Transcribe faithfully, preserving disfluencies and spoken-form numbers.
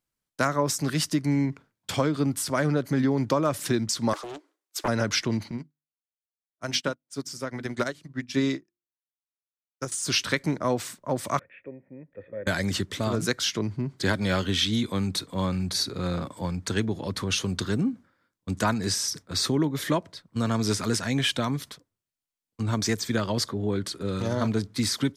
daraus einen richtigen, teuren zweihundert Millionen Dollar Film zu machen, zweieinhalb Stunden, anstatt sozusagen mit dem gleichen Budget das zu strecken auf, auf acht Stunden. Das war ja der eigentliche Plan. Oder sechs Stunden. Sie hatten ja Regie und, und, äh, und Drehbuchautor schon drin. Und dann ist Solo gefloppt. Und dann haben sie das alles eingestampft und haben es jetzt wieder rausgeholt. Äh, ja. Haben die Skripte